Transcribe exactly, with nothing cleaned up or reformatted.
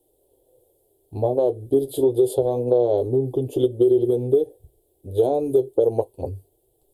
Мага бир жыл жашаганга мүмкүнчүлүк берилгенде жан деп бармакмын.